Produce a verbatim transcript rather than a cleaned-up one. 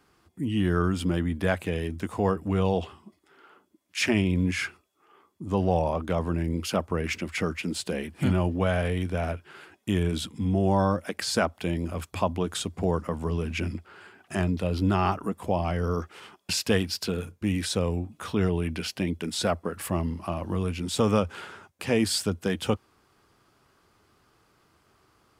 years, maybe decade, the court will change the law governing separation of church and state hmm. in a way that is more accepting of public support of religion and does not require states to be so clearly distinct and separate from uh, religion. So the case that they took